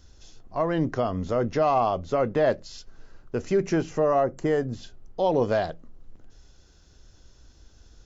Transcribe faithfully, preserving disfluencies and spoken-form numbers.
our incomes, our jobs, our debts, the futures for our kids, all of that.